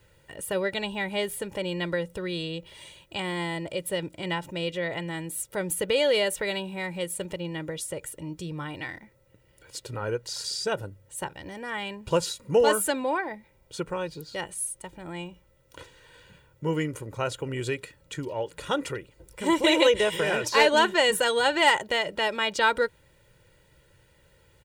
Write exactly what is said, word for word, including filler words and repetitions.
So we're going to hear his Symphony Number Three, and it's a, in F major. And then from Sibelius, we're going to hear his Symphony Number Six in D minor. That's tonight at seven. Seven and nine. Plus more. Plus some more. Surprises. Yes, definitely. Moving from classical music to alt country. Completely different. Yes. I love this. I love it that, that my job... Rec-